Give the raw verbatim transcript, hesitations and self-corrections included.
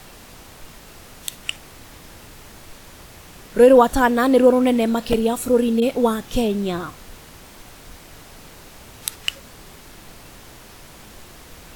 Rũĩ rwa Tana nĩ ruo rũnene makĩria bũrũri-inĩ wa Kenya.